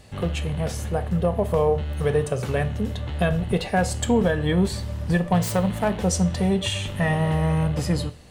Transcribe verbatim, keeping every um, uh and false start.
chain has slackened off or whether it has lengthened, and it has two values, zero point seven five percentage, and this is